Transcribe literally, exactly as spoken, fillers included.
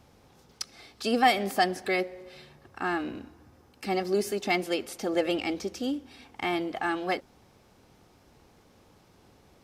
Jiva in Sanskrit um, kind of loosely translates to living entity, and um, what